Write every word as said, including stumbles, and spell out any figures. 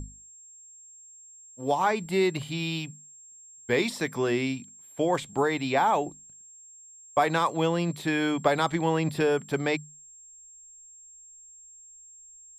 why did he basically force Brady out by not willing to, by not be willing to, to make